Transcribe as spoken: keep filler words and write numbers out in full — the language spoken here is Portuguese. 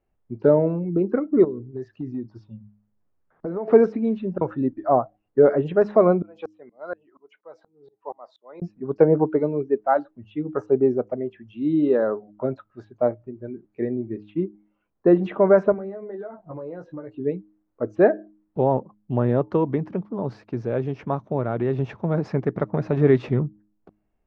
Então, bem tranquilo nesse quesito, assim. Mas vamos fazer o seguinte, então, Felipe. Ó, eu- a gente vai se falando durante a semana, eu vou te passando as informações, eu vou, também vou pegando uns detalhes contigo para saber exatamente o dia, o quanto que você está tentando, querendo investir. Daí a gente conversa amanhã melhor, amanhã, semana que vem. Pode ser? Bom, amanhã eu tô bem tranquilão. Se quiser, a gente marca um horário e a gente conversa, senta aí pra conversar direitinho.